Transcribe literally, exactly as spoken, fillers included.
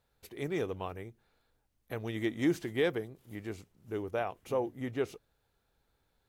any of the money. And when you get used to giving, you just do without. So you just